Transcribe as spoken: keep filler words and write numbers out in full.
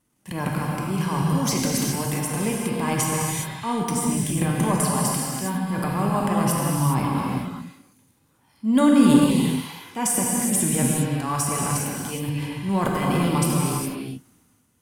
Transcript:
Triarkaatti vihaa kuusitoistavuotiaasta lettipäistä autismin kirjan ruotsalaistyttöä, joka haluaa pelastaa maailmaa. No niin, tässä kysyjä viittaa selvästikin nuorten ilmastoon